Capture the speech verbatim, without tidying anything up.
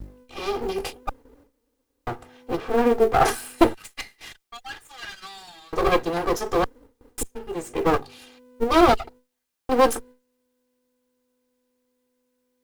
え、振られてた。かわいそうやなとかってなんかちょっと悪いんですけど、でも、